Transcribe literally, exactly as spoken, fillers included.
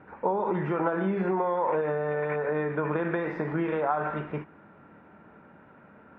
O il giornalismo eh, dovrebbe seguire altri criteri?